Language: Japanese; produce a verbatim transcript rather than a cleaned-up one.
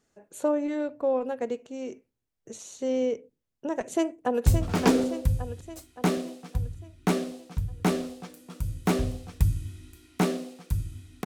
そういうこうなんか歴史なんかせんあのせんあのせんあのせんあのせん